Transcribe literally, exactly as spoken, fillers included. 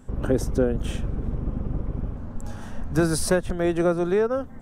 restante. dezessete e meio de gasolina.